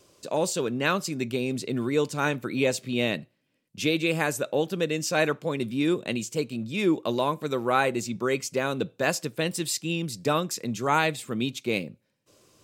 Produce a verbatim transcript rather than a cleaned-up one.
also announcing the games in real time for E S P N. J J has the ultimate insider point of view, and he's taking you along for the ride as he breaks down the best defensive schemes, dunks, and drives from each game.